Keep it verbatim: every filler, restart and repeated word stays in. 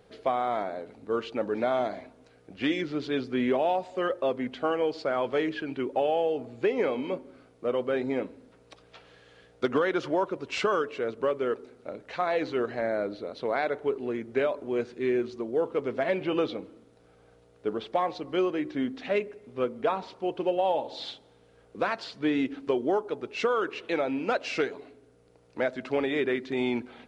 five, verse number nine. Jesus is the author of eternal salvation to all them that obey him. The greatest work of the church, as Brother uh, Kaiser has uh, so adequately dealt with, is the work of evangelism. The responsibility to take the gospel to the lost. That's the, the work of the church in a nutshell. Matthew twenty-eight, eighteen